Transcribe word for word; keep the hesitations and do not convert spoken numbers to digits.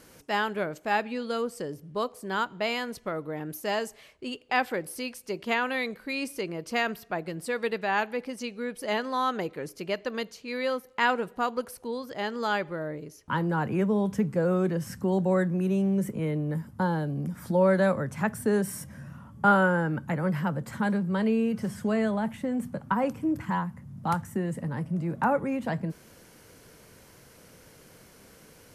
Founder of Fabulosa's Books Not Bans program says the effort seeks to counter increasing attempts by conservative advocacy groups and lawmakers to get the materials out of public schools and libraries. I'm not able to go to school board meetings in um, Florida or Texas. Um, I don't have a ton of money to sway elections, but I can pack boxes and I can do outreach. I can